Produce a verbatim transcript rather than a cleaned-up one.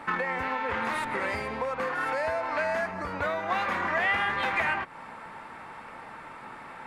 Down and you scream, but it felt like 'cause no one around. You got